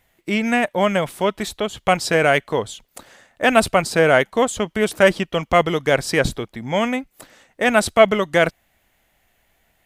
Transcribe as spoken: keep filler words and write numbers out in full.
είναι ο νεοφώτιστος Πανσεραϊκός. Ένας Πανσεραϊκός ο οποίος θα έχει τον Πάμπλο Γκαρσία στο τιμόνι, ένας Πάμπλο Γκαρσία